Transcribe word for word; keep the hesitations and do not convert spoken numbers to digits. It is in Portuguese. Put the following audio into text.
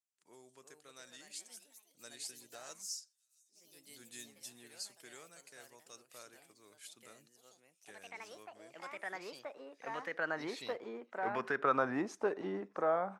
eu botei para analista, analista de dados, do, de, de, de nível superior, né, que é voltado para a área que eu estou estudando, que é desenvolvimento. Eu botei para analista e para... Eu botei para analista e para... Eu botei para analista e para...